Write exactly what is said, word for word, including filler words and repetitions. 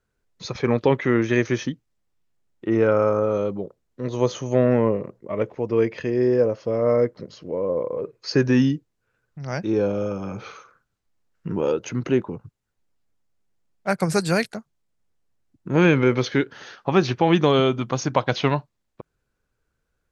Ça fait longtemps que j'y réfléchis. Et euh, bon, on se voit souvent euh, à la cour de récré, à la fac, on se voit au C D I. Ouais. Et euh, bah, tu me plais, quoi. Ah, comme ça, direct, là? Oui, mais parce que, en fait, j'ai pas envie de, de passer par quatre chemins.